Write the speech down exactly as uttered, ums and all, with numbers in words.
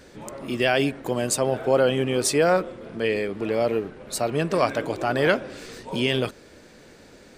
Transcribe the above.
Y de ahí comenzamos por Avenida Universidad, eh, Boulevard Sarmiento hasta Costanera y en los